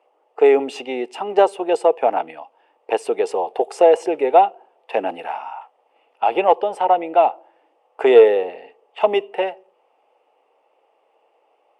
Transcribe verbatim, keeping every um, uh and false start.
그의 음식이 창자 속에서 변하며 뱃속에서 독사의 쓸개가 되느니라. 악인은 어떤 사람인가? 그의 혀 밑에